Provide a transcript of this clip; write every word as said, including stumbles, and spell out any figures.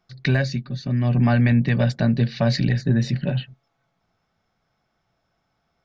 Los clásicos son normalmente bastante fáciles de descifrar.